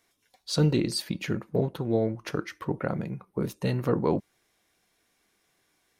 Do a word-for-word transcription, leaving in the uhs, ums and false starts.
Sundays featured wall-to-wall church programming with Denver Wilburys.